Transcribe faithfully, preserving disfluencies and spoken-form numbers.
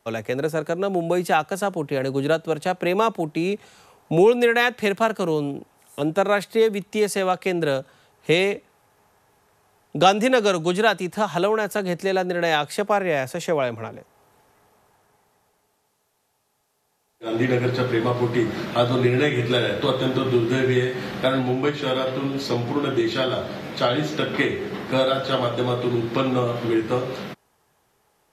केंद्र सरकारनं मुंबईच्या आकसापोटी आणि गुजरातवरच्या प्रेमापोटी मूळ निर्णयात फेरफार करून आंतरराष्ट्रीय वित्तीय सेवा केंद्र हे गांधीनगर गुजरात इथं हलवण्याचा घेतलेला निर्णय आक्षेपार्ह आहे असं शेवाळे म्हणाले। गांधीनगरच्या प्रेमापोटी हा जो निर्णय घेतला आहे तो अत्यंत दुर्दैवी आहे, कारण मुंबई शहरातून संपूर्ण देशाला चाळीस टक्के कराच्या माध्यमातून उत्पन्न मिळतं।